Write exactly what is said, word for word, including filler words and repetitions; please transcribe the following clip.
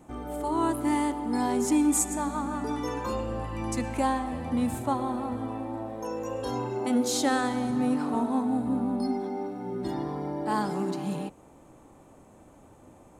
For that rising star to guide me far and shine me home out here.